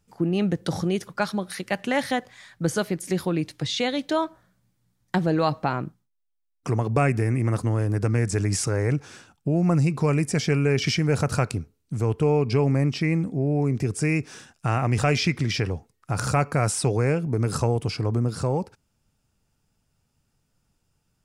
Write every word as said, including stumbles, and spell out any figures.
תיקונים בתוכנית כל כך מרחיקת לכת, בסוף יצליחו להתפשר איתו, אבל לא הפעם. כלומר ביידן, אם אנחנו נדמה את זה לישראל, הוא מנהיג קואליציה של שישים ואחד ח"כים, ואותו ג'ו מנצ'ין הוא, אם תרצי, עמיחי שיקלי שלו, הח"כ הסורר, במרכאות או שלא במרכאות.